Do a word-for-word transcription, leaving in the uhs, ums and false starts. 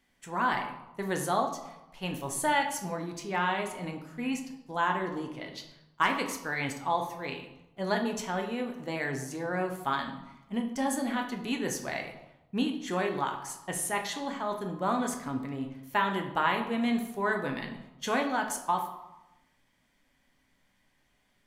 Dry. The result? Painful sex, more U T Is, and increased bladder leakage. I've experienced all three, and let me tell you, they are zero fun. And it doesn't have to be this way. Meet JoyLuxe, a sexual health and wellness company founded by women for women. JoyLuxe offers